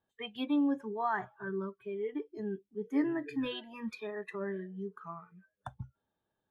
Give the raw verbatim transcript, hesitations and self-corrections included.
beginning with Y, are located in within the Canadian territory of Yukon.